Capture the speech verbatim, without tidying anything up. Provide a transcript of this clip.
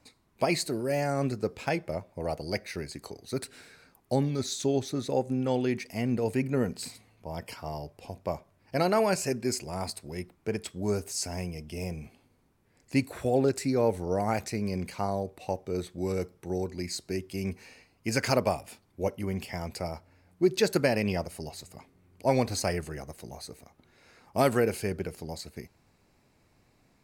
based around the paper, or rather lecture as he calls it, On the Sources of Knowledge and of Ignorance by Karl Popper. And I know I said this last week, but it's worth saying again. The quality of writing in Karl Popper's work, broadly speaking, is a cut above what you encounter with just about any other philosopher. I want to say every other philosopher. I've read a fair bit of philosophy.